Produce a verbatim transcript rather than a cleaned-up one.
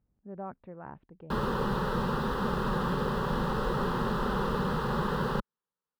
The doctor laughed again.